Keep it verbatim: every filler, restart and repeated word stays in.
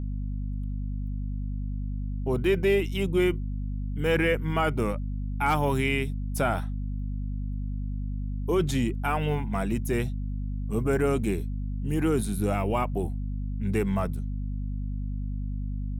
Ụdịdị igwe mere mmadụ ahụghị taa. O ji anwụ malite, obere oge mmiri ozuzo awakpo ndị mmadụ.